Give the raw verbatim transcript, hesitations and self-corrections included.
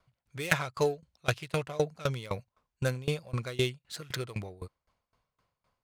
बे हाखौ लाखिथावथाव गामियाव नोंनि अनगायै सोरथो दंबावो?